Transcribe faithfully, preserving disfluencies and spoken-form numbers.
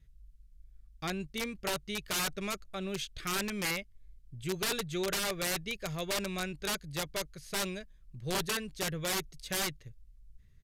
अन्तिम प्रतीकात्मक अनुष्ठानमे, जुगल जोड़ा वैदिक हवन मन्त्रक जपक सङ्ग भोजन चढ़बैत छथि।